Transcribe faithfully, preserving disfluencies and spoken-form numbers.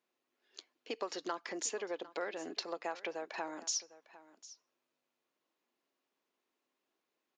People did not consider it a burden to look after their parents.